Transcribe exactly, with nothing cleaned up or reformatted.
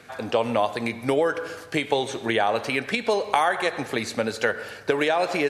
and done nothing, ignored people's reality. And people are getting fleeced, Minister. The reality is